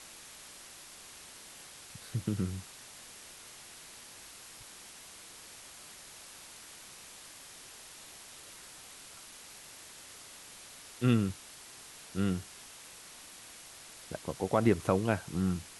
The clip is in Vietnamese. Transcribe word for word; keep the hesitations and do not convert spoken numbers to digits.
Ừm, ừm. Lại còn có quan điểm sống à? Ừm.